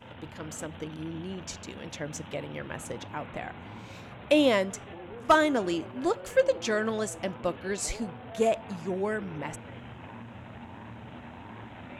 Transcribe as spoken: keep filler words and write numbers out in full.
becomes something you need to do in terms of getting your message out there. And finally, look for the journalists and bookers who get your message.